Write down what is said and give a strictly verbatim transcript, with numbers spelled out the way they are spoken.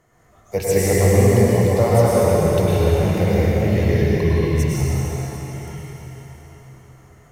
per segretamente portata da tutte le